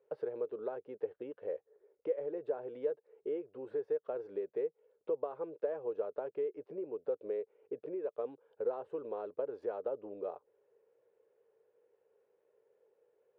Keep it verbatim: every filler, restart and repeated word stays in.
رحمۃ اللہ کی تحقیق ہے کہ اہل جاہلیت ایک دوسرے سے قرض لیتے تو باہم طے ہو جاتا کہ اتنی مدت میں اتنی رقم راس المال پر زیادہ دوں گا۔